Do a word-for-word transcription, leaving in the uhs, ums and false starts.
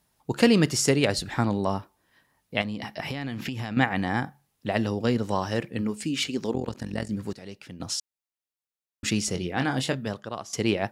وكلمة السريعة سبحان الله يعني أحيانا فيها معنى لعله غير ظاهر، إنه في شيء ضرورة لازم يفوت عليك في النص، شيء سريع. أنا أشبه القراءة السريعة